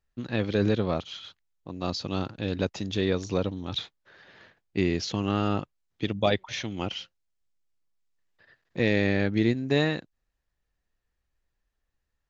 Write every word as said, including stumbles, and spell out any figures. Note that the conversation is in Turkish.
evreleri var. Ondan sonra e, Latince yazılarım var. E, sonra bir baykuşum var. E, birinde